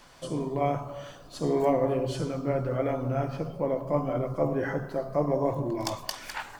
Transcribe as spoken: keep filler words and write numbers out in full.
رسول الله صلى الله عليه وسلم بعد على منافق ولا قام على قبره حتى قبضه الله.